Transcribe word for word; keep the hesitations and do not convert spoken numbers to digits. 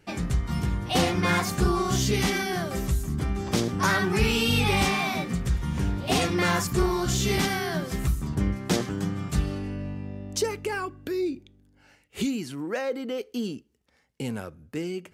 In my school shoes, I'm reading. In my school shoes. Check out Pete. He's ready to eat in a big